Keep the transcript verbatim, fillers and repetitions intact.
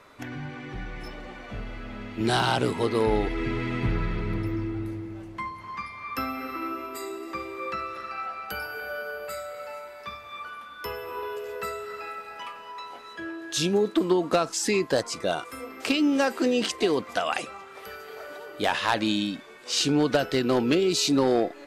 なるほど。地元の学生たちが見学に来ておったわい。やはり下館の名士の